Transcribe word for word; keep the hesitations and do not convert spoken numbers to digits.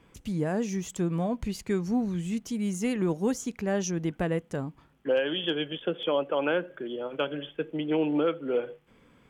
Pillage justement, puisque vous, vous utilisez le recyclage des palettes. Ben oui, j'avais vu ça sur Internet, qu'il y a un virgule sept million de meubles